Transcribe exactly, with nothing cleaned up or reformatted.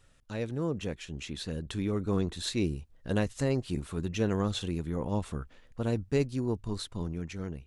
"I have no objection," she said, "to your going to sea, and I thank you for the generosity of your offer, but I beg you will postpone your journey."